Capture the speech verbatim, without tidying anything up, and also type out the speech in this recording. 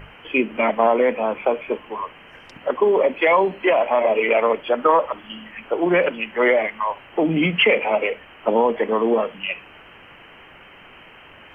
စေတနာပါလဲဒါဆက်စစ်ဖို့အခုအကြောင်းပြထားတာတွေကတော့ကျွန်တော်အမြင်တူတဲ့အမြင်ပြောရရင်တော့ပုံကြီးချက်ထားတဲ့သဘောကျွန်တော်တို့ကမြင်